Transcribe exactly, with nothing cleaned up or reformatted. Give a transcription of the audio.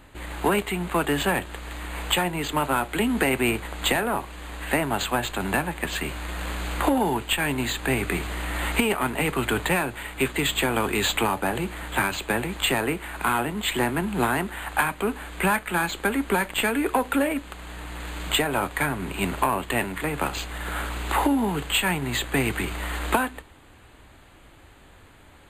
Waiting for dessert. Chinese mother bling baby Jello, famous Western delicacy. Poor Chinese baby. He unable to tell if this Jello is strawberry, raspberry, jelly, orange, lemon, lime, apple, black raspberry, black jelly, or grape. Jello come in all ten flavors. Poor Chinese baby. But